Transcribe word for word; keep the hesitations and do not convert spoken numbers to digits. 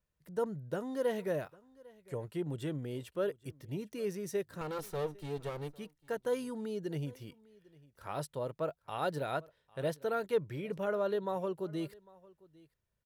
एकदम दंग रह गया क्योंकि मुझे मेज पर इतनी तेज़ी से खाना सर्व किए जाने की कतई उम्मीद नहीं थी, खास तौर पर आज रात रेस्तरां के भीड़ भाड़ वाले माहौल को देख।